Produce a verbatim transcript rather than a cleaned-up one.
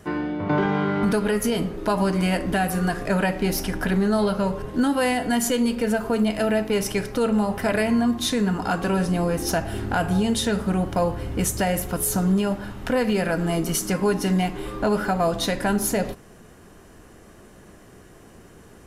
Добрый дзень. Паводле дадзеных еўрапейскіх крымінолагаў, новыя насельнікі заходнееўрапейскіх турмаў карэнным чынам адрозніваюцца ад іншых групаў і ставяць пад сумнеў правераныя дзесяцігоддзямі выхаваўчыя канцэпты.